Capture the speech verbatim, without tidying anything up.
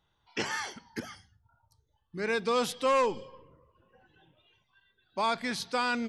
मेरे दोस्तों, पाकिस्तान